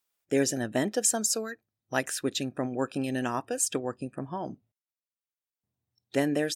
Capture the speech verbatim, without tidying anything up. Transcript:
There's an event of some sort, like switching from working in an office to working from home. Then there's